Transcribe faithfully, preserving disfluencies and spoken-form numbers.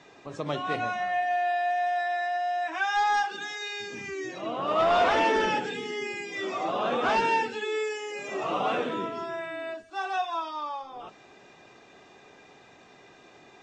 और समझते हैं।